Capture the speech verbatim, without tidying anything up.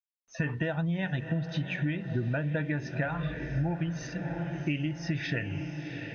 Cette dernière est constituée de Madagascar, Maurice et les Seychelles.